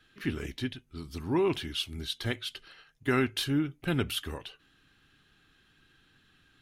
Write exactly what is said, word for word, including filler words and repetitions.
stipulated that the royalties from this text go to Penobscot.